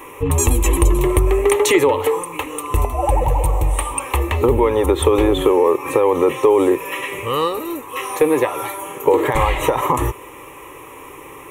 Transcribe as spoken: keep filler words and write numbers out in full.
气死我了！如果你的手机是我在我的兜里，嗯，真的假的？我开玩笑。